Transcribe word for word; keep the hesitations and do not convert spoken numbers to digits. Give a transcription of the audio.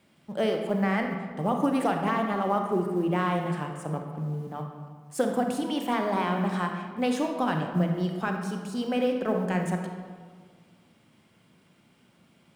เอ่ยกับคนนั้น แต่ว่าคุยไปก่อนได้นะ เราว่าคุย ๆ ได้นะคะ สำหรับคนนี้เนาะ ส่วนคนที่มีแฟนแล้วนะคะ ในช่วงก่อนเนี่ยเหมือนมีความคิดที่ไม่ได้ตรงกันสัก